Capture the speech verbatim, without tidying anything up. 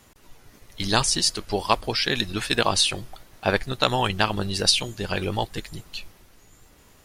Il insiste pour rapprocher les deux fédérations, avec notamment une harmonisation des règlements techniques.